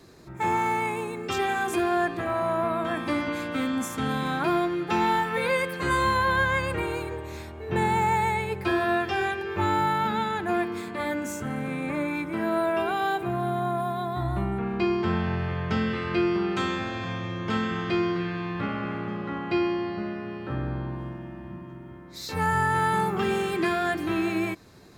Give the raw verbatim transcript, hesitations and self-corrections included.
Angels adore him in slumber reclining, Maker and monarch and Savior of all. Shall we not hear